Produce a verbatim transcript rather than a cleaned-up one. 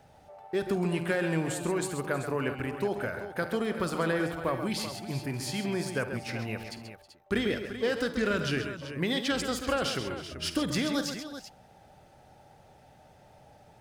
Это уникальные устройства контроля притока, которые позволяют повысить интенсивность добычи нефти. Привет, это Пироджили. Меня часто спрашивают, что делать,